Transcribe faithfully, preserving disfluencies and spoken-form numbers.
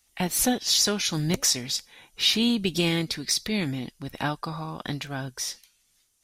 At such social mixers, she began to experiment with alcohol and drugs.